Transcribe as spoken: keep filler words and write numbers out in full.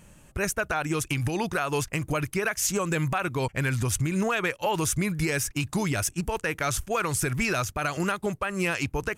prestatarios involucrados en cualquier acción de embargo en el dos mil nueve o dos mil diez y cuyas hipotecas fueron servidas para una compañía hipotecaria